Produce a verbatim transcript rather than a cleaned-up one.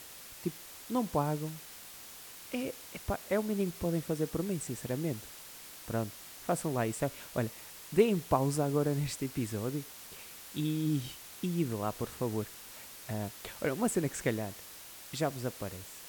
Tipo, não pagam. É, epá, é o mínimo que podem fazer por mim, sinceramente. Pronto, façam lá isso. Olha, deem pausa agora neste episódio e, e ide lá, por favor. Uh, olha, uma cena que se calhar já vos aparece.